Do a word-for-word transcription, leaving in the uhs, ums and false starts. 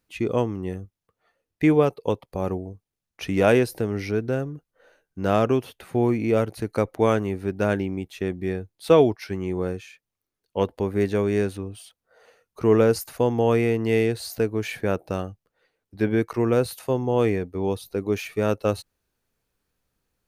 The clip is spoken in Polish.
ci o mnie. Piłat odparł: czy ja jestem Żydem? Naród twój i arcykapłani wydali mi ciebie. Co uczyniłeś? Odpowiedział Jezus: królestwo moje nie jest z tego świata. Gdyby królestwo moje było z tego świata,